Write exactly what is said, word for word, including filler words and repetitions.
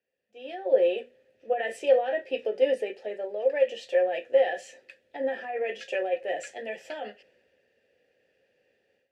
Ideally, what I see a lot of people do is they play the low register like this and the high register like this, and their thumb